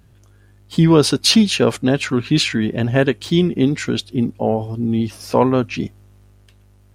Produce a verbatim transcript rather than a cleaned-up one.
He was a teacher of natural history and had a keen interest in ornithology.